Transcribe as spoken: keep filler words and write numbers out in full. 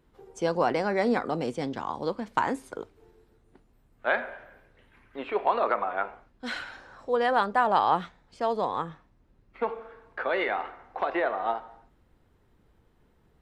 结果连个人影都没见着，我都快烦死了。哎，你去黄岛干嘛呀？哎，互联网大佬啊，肖总啊。哟，可以啊，跨界了啊。